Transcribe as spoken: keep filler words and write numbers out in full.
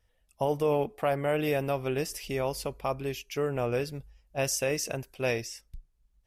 Although primarily a novelist, he also published journalism, essays and plays.